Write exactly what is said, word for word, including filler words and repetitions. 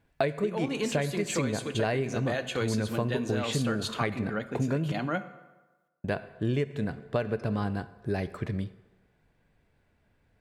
ꯑꯩꯈꯣꯏꯒꯤ ꯁꯥꯏꯟꯇꯤꯁꯁꯤꯡꯅ ꯂꯥꯏꯌꯦꯡ ꯑꯃ ꯊꯨꯅ ꯐꯪꯕ ꯑꯣꯏꯁꯅꯨ ꯍꯥꯏꯗꯨꯅ ꯈꯨꯡꯒꯪꯒꯤꯗ ꯂꯦꯞꯇꯨꯅ ꯄꯥꯔꯕꯇꯥꯃꯥꯅ ꯂꯥꯏ ꯈꯨꯔꯝꯃꯤ꯫